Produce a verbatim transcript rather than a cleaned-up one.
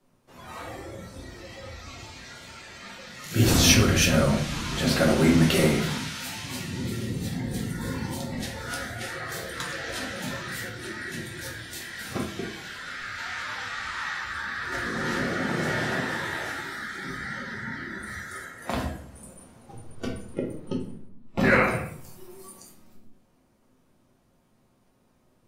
Beast's sure to show. Just gotta wait in the cave.